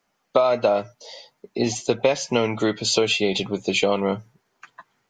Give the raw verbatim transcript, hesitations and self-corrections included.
Bada is the best known group associated with the genre.